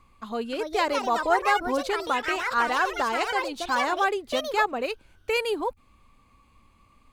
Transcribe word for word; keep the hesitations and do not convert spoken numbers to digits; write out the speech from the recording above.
હોઈએ ત્યારે બપોરના ભોજન માટે આરામદાયક અને છાયાવાળી જગ્યા મળે તેની હું